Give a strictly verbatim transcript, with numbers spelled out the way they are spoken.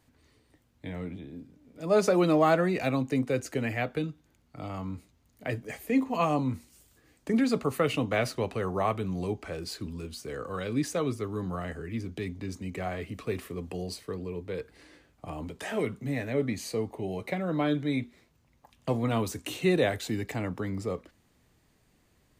You know, unless I win the lottery, I don't think that's going to happen. Um, I, I think um, I think there's a professional basketball player, Robin Lopez, who lives there, or at least that was the rumor I heard. He's a big Disney guy. He played for the Bulls for a little bit. Um, but that would, man, that would be so cool. It kind of reminds me of when I was a kid, actually, that kind of brings up